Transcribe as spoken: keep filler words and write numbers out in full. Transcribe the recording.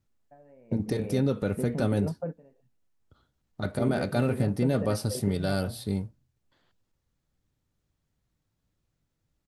Te de, entiendo de perfectamente. sentirnos pertenecientes. Acá, Sí, me- de, acá en de sentirnos Argentina pasa pertenecientes a similar, algo. sí.